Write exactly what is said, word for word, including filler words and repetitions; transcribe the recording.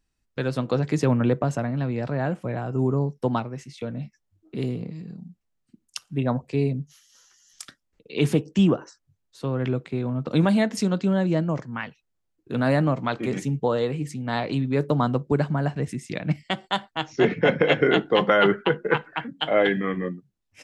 pero son cosas que si a uno le pasaran en la vida real, fuera duro tomar decisiones, eh, digamos que efectivas sobre lo que uno... to- Imagínate si uno tiene una vida normal, una vida normal que Ujú. sin poderes y sin nada, y vive tomando puras malas decisiones. Sí, total. Ay, no, no, no.